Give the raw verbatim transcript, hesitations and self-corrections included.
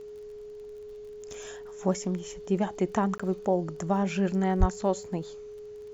восемьдесят девятый танковый полк два жирная насосный